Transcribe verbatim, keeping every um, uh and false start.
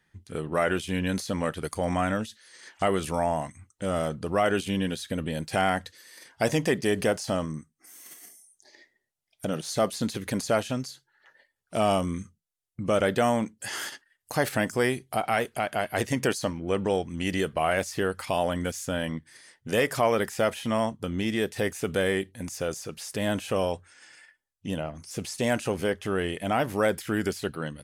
the writers' union, similar to the coal miners. I was wrong. Uh, the writers' union is going to be intact. I think they did get some, I don't know, substantive concessions. Um, but I don't, quite frankly, I, I, I think there's some liberal media bias here calling this thing. They call it exceptional. The media takes the bait and says substantial, you know, substantial victory. And I've read through this agreement.